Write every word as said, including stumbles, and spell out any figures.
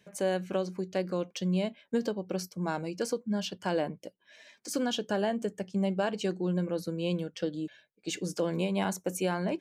w rozwój tego, czy nie, my to po prostu mamy i to są nasze talenty. To są nasze talenty w takim najbardziej ogólnym rozumieniu, czyli jakieś uzdolnienia specjalne.